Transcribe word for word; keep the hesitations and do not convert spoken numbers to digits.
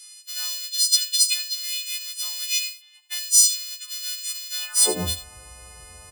Now let's take a step to Navy mythology and see what we learn from that.